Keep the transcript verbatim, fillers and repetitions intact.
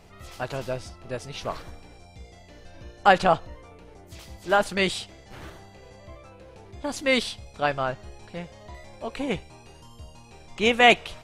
Alter, das, der ist nicht schwach. Alter! Lass mich! Lass mich! Dreimal. Okay. Okay. Geh weg!